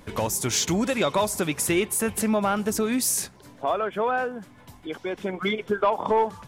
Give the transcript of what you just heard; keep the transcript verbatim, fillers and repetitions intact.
Gasto Studer, ja Gasto, wie sieht es jetzt im Moment so aus? Hallo Joel, ich bin jetzt in Greenfield angekommen.